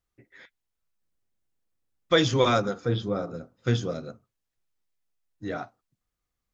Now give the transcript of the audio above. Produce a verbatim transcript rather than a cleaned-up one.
Feijoada, feijoada, feijoada. Já.